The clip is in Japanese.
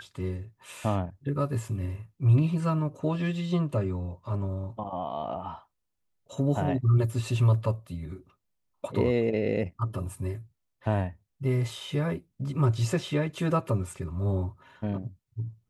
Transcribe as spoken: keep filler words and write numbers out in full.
して、はい。それがですね、右膝の甲状腺靭帯を、あの、あほぼあ、はい。ほぼ断裂してしまったっていうことがええあったんですね。はい。で、試合、じまあ実際試合中だったんですけども、うん。